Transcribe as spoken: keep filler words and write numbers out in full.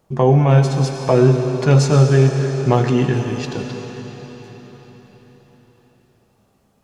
Baumeisters Baldassarre Maggi errichtet.